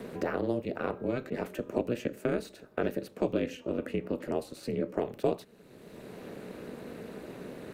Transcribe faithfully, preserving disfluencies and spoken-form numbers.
download your artwork, you have to publish it first, and if it's published, other people can also see your prompt. But